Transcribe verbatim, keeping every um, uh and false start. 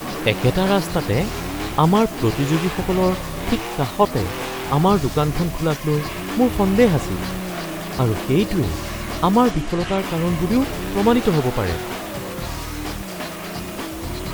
একেটা ৰাস্তাতে আমাৰ প্ৰতিযোগীসকলৰ ঠিক কাষতে আমাৰ দোকানখন খোলাক লৈ মোৰ সন্দেহ আছিল আৰু সেইটোৱে আমাৰ বিফলতাৰ কাৰণ বুলিও প্ৰমাণিত হ'ব পাৰে।